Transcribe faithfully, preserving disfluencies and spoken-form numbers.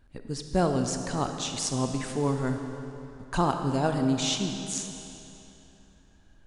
It was Bella's cot she saw before her, a cot without any sheets.